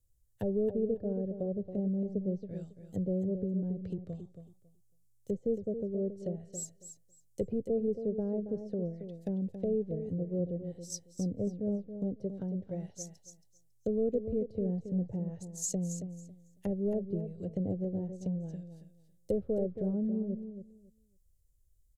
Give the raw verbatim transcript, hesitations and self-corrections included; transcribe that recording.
I will be the God of all the families of Israel, and they will be my people. This is what the Lord says. The people who survived the sword found favor in the wilderness when Israel went to find rest. The Lord appeared to us in the past, saying, I have loved you with an everlasting love. Therefore I have drawn you with